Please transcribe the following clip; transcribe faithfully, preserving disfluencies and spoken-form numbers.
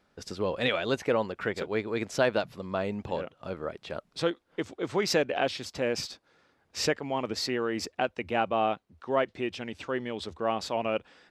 as well. Anyway, let's get on the cricket. So, we, we can save that for the main pod yeah. over eight chat. So if, if we said Ashes Test, second one of the series at the Gabba, great pitch, only three mils of grass on it,